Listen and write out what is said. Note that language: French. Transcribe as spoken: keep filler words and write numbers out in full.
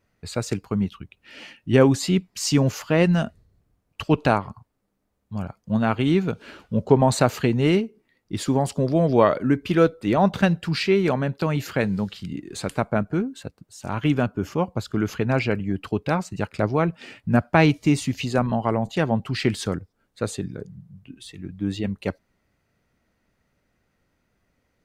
Ça, c'est le premier truc. Il y a aussi si on freine trop tard. Voilà. On arrive, on commence à freiner, et souvent ce qu'on voit, on voit le pilote est en train de toucher et en même temps il freine. Donc il, ça tape un peu, ça, ça arrive un peu fort parce que le freinage a lieu trop tard, c'est-à-dire que la voile n'a pas été suffisamment ralentie avant de toucher le sol. Ça, c'est le, c'est le deuxième cas.